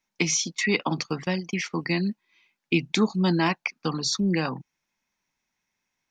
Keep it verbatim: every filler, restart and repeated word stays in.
est situé entre Waldifogen et Durmenach dans le Sundgau.